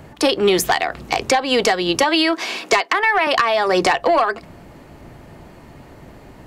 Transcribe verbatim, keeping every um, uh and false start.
update newsletter at w w w dot n r a i l a dot org